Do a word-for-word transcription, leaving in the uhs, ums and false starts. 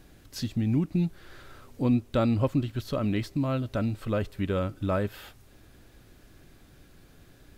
zig Minuten und dann hoffentlich bis zu einem nächsten Mal, dann vielleicht wieder live